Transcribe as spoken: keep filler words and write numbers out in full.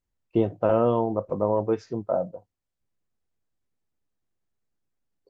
Quentão, dá pra dar uma boa esquentada.